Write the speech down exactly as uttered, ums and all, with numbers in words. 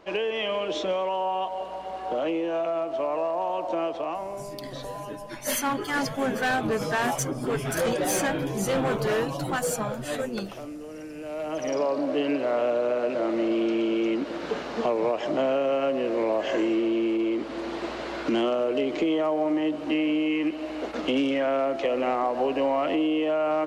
cent quinze boulevard de Bath, Côte-Trix, zéro deux, trois cents, Chauny. مالك يوم الدين إياك نعبد وإياك